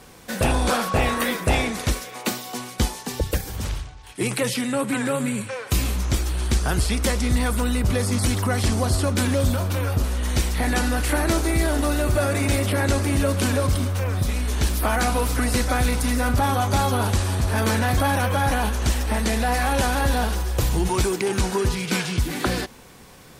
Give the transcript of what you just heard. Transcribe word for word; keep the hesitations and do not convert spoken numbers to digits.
In case you know, be know me, I'm seated in heavenly places with Christ. You are so below me, and I'm not trying to be humble about it. Ain't trying to be low-key, low-key. Far above principalities and power, power. And when I para, para, and then I holla, holla. Ubodo de lugo, G G G.